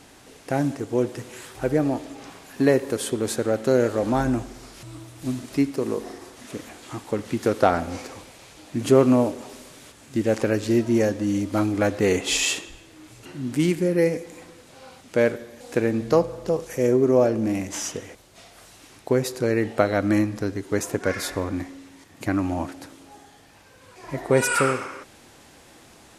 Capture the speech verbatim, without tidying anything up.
Tante volte abbiamo letto sull'Osservatore Romano un titolo che ha colpito tanto, il giorno della tragedia di Bangladesh. Vivere per trentotto euro al mese, questo era il pagamento di queste persone che hanno morto. E questo